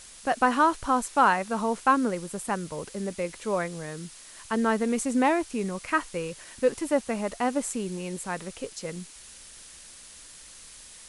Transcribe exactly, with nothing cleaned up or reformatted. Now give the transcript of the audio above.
But by half past five the whole family was assembled in the big drawing-room, and neither Missus Merrithew nor Cathy looked as if they had ever seen the inside of a kitchen.